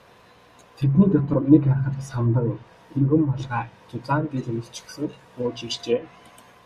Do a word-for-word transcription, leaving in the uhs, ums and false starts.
Тэдний дотор нэг харахад Самдан эргэн малгай Зузаан гэлэн элчихсэн бууж иржээ.